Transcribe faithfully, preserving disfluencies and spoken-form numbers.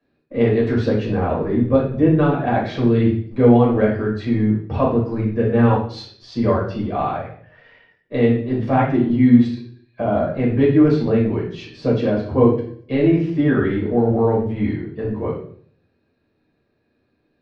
and intersectionality, but did not actually go on record to publicly denounce C R T I. And in fact, it used uh, ambiguous language such as, quote, any theory or worldview, end quote.